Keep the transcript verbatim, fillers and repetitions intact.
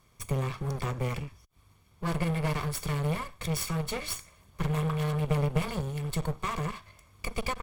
Istilah muntaber. Warga negara Australia, Chris Rogers, pernah mengalami belly-belly yang cukup parah ketika